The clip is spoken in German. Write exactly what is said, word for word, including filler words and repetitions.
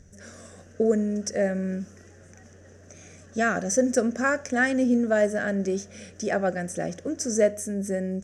Und ähm, ja, das sind so ein paar kleine Hinweise an dich, die aber ganz leicht umzusetzen sind.